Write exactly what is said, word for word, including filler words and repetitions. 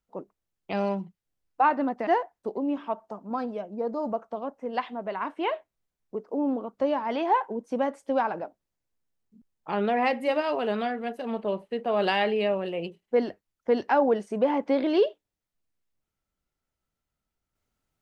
كله. اه بعد ما تغلى تقومي حاطه ميه يا دوبك تغطي اللحمه بالعافيه، وتقومي مغطيه عليها وتسيبها تستوي على جنب. على نار هادية بقى ولا نار مثلا متوسطة ولا عالية ولا ايه؟ في ال... في الاول سيبيها تغلي